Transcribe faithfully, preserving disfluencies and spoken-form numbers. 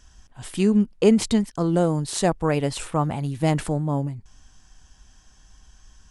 A few instants alone separate us from an eventful moment.